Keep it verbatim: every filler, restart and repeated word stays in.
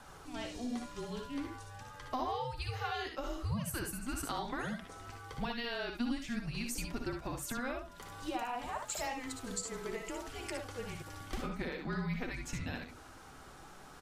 My old villager. Oh, you had... Uh, who is this? Is this Elmer? When a villager leaves, you put their poster up? Yeah, I have Tanner's poster, but I don't think I put it up. Okay, where are we heading to next?